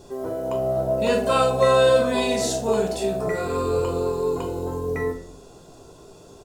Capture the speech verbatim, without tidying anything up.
if our worries were to grow.